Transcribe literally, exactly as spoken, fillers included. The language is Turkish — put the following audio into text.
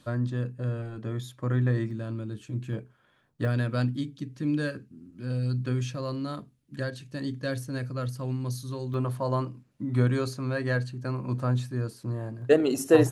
Bence e, dövüş sporuyla ilgilenmeli çünkü yani ben ilk gittiğimde e, dövüş alanına gerçekten ilk derste ne kadar savunmasız olduğunu falan görüyorsun ve gerçekten utanç duyuyorsun yani. Değil mi? İster